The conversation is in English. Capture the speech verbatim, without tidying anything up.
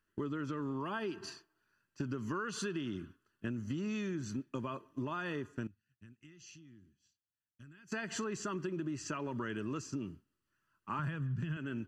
where there's a right to diversity and views about life and, and issues. And that's actually something to be celebrated. Listen, I have been in